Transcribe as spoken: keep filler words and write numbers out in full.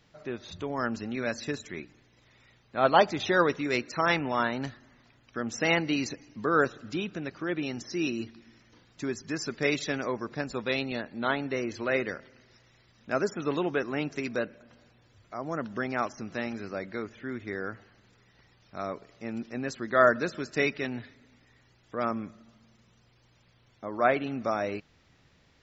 storms in U S history. Now, I'd like to share with you a timeline from Sandy's birth deep in the Caribbean Sea to its dissipation over Pennsylvania nine days later. Now, this is a little bit lengthy, but I want to bring out some things as I go through here uh, in, in this regard. This was taken from a writing by